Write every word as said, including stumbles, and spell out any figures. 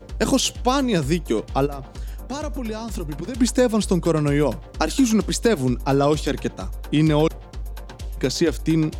Έχω σπάνια δίκιο, αλλά πάρα πολλοί άνθρωποι που δεν πιστεύαν στον κορονοϊό αρχίζουν να πιστεύουν, αλλά όχι αρκετά. Είναι όλη η διαδικασία αυτή